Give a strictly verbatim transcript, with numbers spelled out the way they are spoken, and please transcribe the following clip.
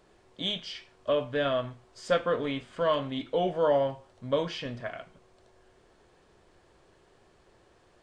each of them separately from the overall motion tab.